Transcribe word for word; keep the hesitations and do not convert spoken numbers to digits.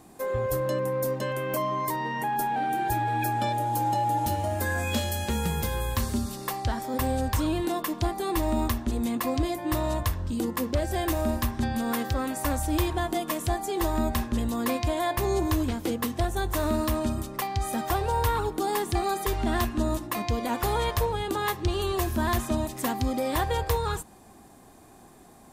Avec un sentiment, mais mon équerre pour y a fait plus de temps en temps. Ça comme moi au présent, c'est tapement. Quand on d'accord et qu'on est m'admire ou façon, ça voudrait avec ou